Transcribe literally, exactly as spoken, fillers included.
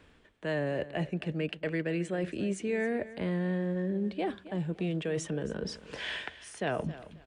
that I think could make everybody's life easier. And yeah, I hope you enjoy some of those. So